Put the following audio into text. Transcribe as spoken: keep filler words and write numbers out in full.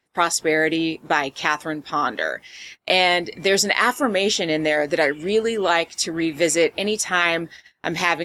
Prosperity by Catherine Ponder. And there's an affirmation in there that I really like to revisit anytime I'm having